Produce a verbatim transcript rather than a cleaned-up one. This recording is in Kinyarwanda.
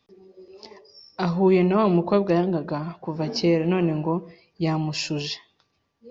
ahuye na wa mukobwa yangaga kuva kera none ngo yamushuje